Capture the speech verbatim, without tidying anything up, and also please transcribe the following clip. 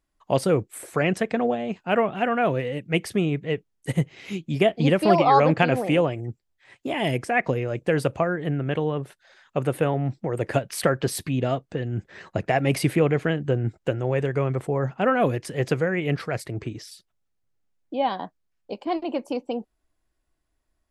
also frantic in a way. I don't I don't know. It, it makes me it you get you, you definitely get your own kind feelings. of feeling. Yeah, exactly. Like there's a part in the middle of of the film where the cuts start to speed up, and like that makes you feel different than than the way they're going before. I don't know. It's it's a very interesting piece. Yeah, it kind of gets you thinking